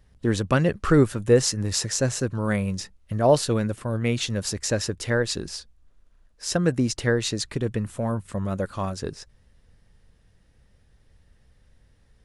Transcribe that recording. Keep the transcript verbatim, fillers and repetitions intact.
There is abundant proof of this in the successive moraines and also in the formation of successive terraces. Some of these terraces could have been formed from other causes.